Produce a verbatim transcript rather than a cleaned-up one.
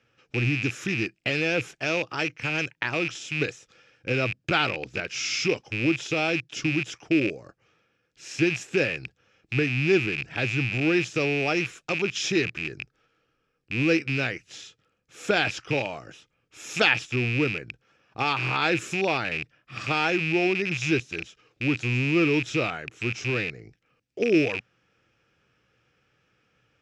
when he defeated N F L icon Alex Smith in a battle that shook Woodside to its core. Since then, McNiven has embraced the life of a champion. Late nights, fast cars, faster women, a high-flying, high-rolling existence with little time for training or